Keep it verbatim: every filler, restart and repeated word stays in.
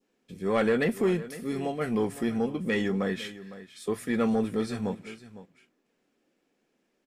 Viu? Olha, eu nem fui, fui irmão mais novo, fui irmão do meio, mas sofri na mão dos meus irmãos.